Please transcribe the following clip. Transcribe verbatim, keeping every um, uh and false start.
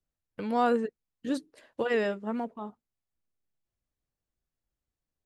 Moi, c'est juste, ouais, euh, vraiment pas.